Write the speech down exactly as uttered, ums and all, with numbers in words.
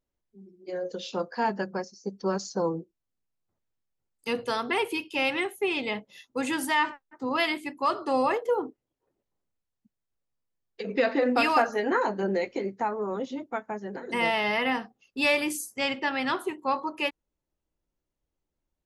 Eu tô chocada com essa situação. Eu também fiquei, minha filha. O José Arthur, ele ficou doido. E pior que ele não E pode o fazer nada, né? Que ele tá longe, não pode fazer nada. era. E ele, ele também não ficou porque